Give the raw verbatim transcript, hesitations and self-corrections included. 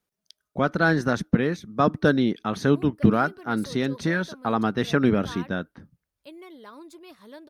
Quatre anys després va obtenir el seu doctorat en ciències a la mateixa universitat.